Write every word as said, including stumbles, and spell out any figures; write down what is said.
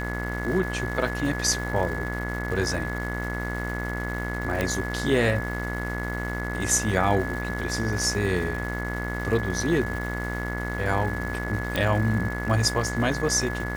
útil para quem é psicólogo, por exemplo. Mas o que é esse algo que precisa ser produzido é algo que é um, uma resposta que mais você que